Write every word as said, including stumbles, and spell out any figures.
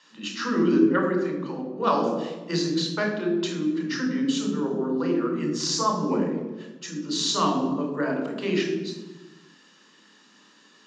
It is true that everything called wealth is expected to contribute sooner or later in some way to the sum of gratifications.